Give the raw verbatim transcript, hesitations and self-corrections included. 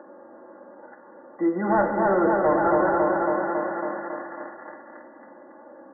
Do you have heroes from